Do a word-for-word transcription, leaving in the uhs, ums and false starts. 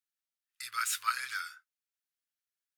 Eberswalde.